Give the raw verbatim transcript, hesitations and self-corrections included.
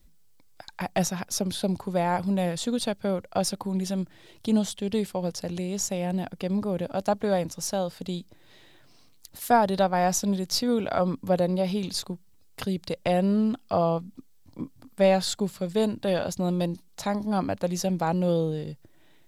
altså, som, som kunne være, hun er psykoterapeut, og så kunne hun ligesom give noget støtte i forhold til at læse sagerne og gennemgå det. Og der blev jeg interesseret, fordi før det, der var jeg sådan lidt i tvivl om, hvordan jeg helt skulle gribe det an, og hvad jeg skulle forvente og sådan noget, men tanken om, at der ligesom var noget,